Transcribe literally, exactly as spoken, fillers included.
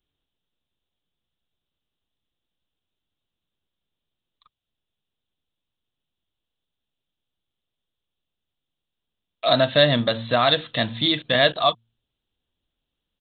انا فاهم، بس عارف كان في افيهات أك...